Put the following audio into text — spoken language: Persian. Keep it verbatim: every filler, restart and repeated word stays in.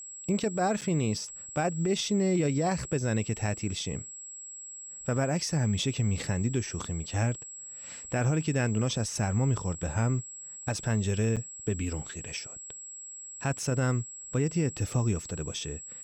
این که برفی نیست، بعد بشینه یا یخ بزنه که تعطیل شیم. و برعکس همیشه که میخندید و شوخی میکرد، در حالی که دندوناش از سرما میخورد به هم، از پنجره به بیرون خیره شد. حد زدم باید یه اتفاقی افتاده باشه